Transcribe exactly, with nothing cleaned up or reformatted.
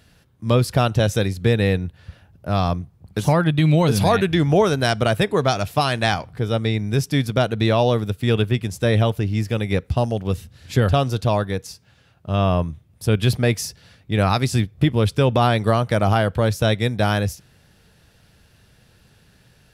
most contests that he's been in. Um, it's, it's hard to do more. It's than hard that. to do more than that, but I think we're about to find out because I mean, this dude's about to be all over the field. If he can stay healthy, he's going to get pummeled with sure. tons of targets. Um, so it just makes you know, obviously people are still buying Gronk at a higher price tag in Dynasty.